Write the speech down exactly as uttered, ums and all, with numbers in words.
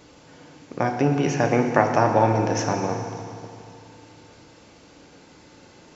Nothing beats having Prata Bomb in the summer.